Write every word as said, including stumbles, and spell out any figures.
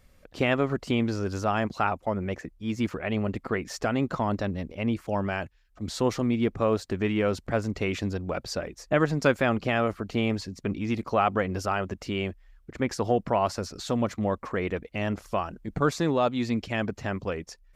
Canva for Teams is a design platform that makes it easy for anyone to create stunning content in any format, from social media posts to videos, presentations, and websites. Ever since I found Canva for Teams, it's been easy to collaborate and design with the team, which makes the whole process so much more creative and fun. We personally love using Canva templates.